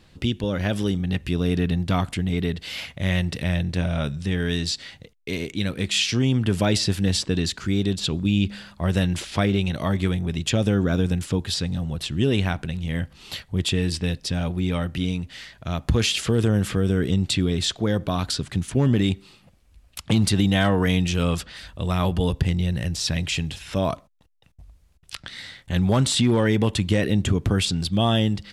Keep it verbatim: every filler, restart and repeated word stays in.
People are heavily manipulated, indoctrinated, and and uh, there is, you know, extreme divisiveness that is created. So we are then fighting and arguing with each other rather than focusing on what's really happening here, which is that uh, we are being uh, pushed further and further into a square box of conformity, into the narrow range of allowable opinion and sanctioned thought. And once you are able to get into a person's mind